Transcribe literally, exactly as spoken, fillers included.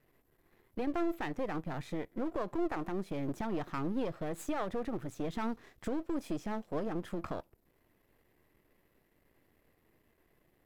联邦反对党表示，如果工党当选，将与行业和西澳洲政府协商，逐步取消活羊出口。